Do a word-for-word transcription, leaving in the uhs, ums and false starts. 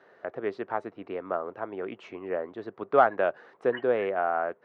呃，特别是帕斯提联盟，他们有一群人就是不断的针对呃